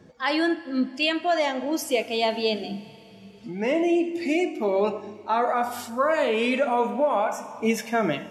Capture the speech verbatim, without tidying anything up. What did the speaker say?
Hay un tiempo de angustia que ya viene. Many people are afraid of what is coming.